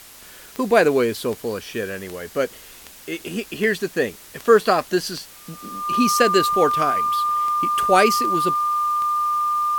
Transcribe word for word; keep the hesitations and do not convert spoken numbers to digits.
who, by the way, is so full of shit anyway. But it, he, here's the thing. First off, this is, he said this four times. He, twice it was a